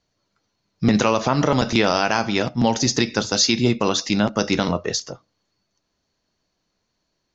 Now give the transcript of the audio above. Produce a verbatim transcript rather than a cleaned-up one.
Mentre la fam remetia a Aràbia, molts districtes de Síria i Palestina patiren la pesta.